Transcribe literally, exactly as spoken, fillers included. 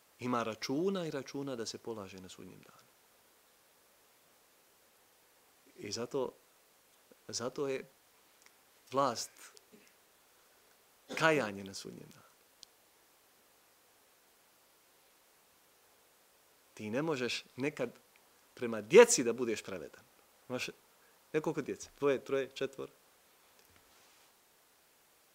ima računa i računa da se polaže na sudnjem danu. I zato, zato je vlast kajanje na sudnjem danu. Ti ne možeš nekad prema djeci da budeš pravedan. Imaš nekoliko djece, dvoje, troje, četvoro.